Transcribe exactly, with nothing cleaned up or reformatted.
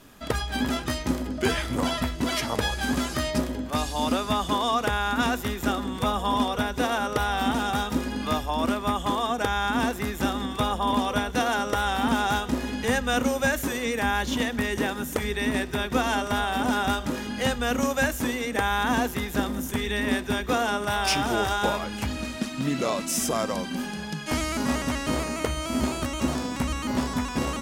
بهنام کمال بهار بهار عزیزم بهار دلم بهار بهار عزیزم بهار دلم امرو به سویرش میجم سویر دگلم امرو به سویر عزیزم سویر دگلم کیبورد بای میلاد سرامی